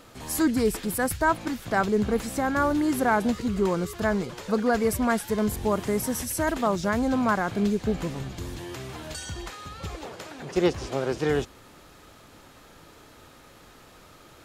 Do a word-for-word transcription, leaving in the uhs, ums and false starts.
Судейский состав представлен профессионалами из разных регионов страны во главе с мастером спорта СССР волжанином Маратом Якуповым. Интересно смотреть зрелище.